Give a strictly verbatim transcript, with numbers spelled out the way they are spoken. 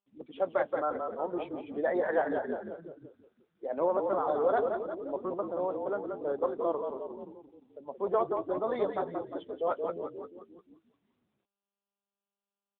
متشبع تماما، هو مش مش بيلاقي حاجه عليها. يعني هو مثلا على الورق المفروض مثلا هو مثلا صيدلي طارق، المفروض يقعد في الصيدليه بتاعت المستشفى سواء